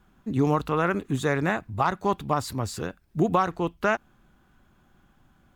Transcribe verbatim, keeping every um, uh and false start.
yumurtaların üzerine barkod basması. Bu barkodda